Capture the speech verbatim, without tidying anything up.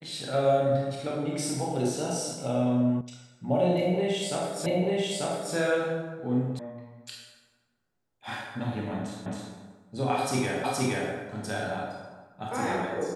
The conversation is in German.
Ich, äh, ich glaube, nächste Woche ist das. Ähm, Modern English, Soft English, Softcell und noch jemand. So achtziger, achtziger Konzerte hat. achtziger Bands.